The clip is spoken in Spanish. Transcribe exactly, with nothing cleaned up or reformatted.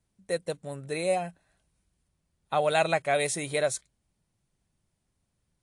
te, te pondría a volar la cabeza y dijeras,